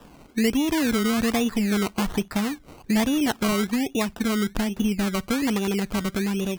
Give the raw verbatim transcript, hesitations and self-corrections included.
Mĩrĩĩre ĩrĩa ĩrĩ raihu mũno Afrika marĩ na ũraihu wa kilomita ngiri ithathatũ na magana matandatũ ma mĩrongo